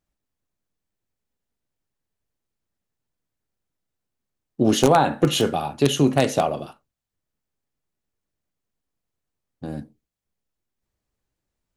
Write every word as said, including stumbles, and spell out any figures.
五十万不止吧？这数太小了吧？嗯。